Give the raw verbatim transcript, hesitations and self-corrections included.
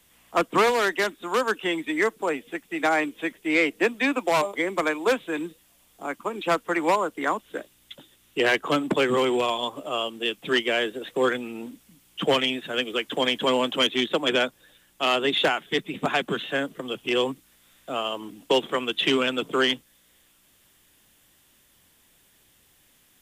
a thriller against the River Kings at your place, sixty-nine sixty-eight. Didn't do the ball game, but I listened. Uh, Clinton shot pretty well at the outset. Yeah, Clinton played really well. Um, they had three guys that scored in twenties. I think it was like twenty, twenty-one, twenty-two, something like that. Uh, they shot fifty-five percent from the field, um, both from the two and the three.